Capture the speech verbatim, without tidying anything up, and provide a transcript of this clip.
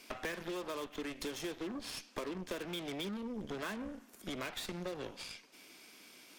la pèrdua de l'autorització d'ús per un termini mínim d'un any i màxim de dos.